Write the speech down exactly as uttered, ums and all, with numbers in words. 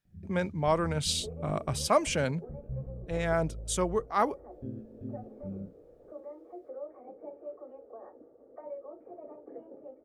modernist uh, assumption. And so we're, I w-